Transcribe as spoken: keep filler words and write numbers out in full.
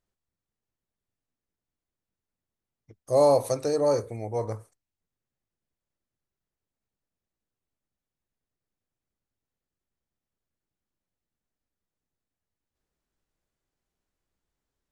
اه، فانت ايه رأيك في الموضوع ده؟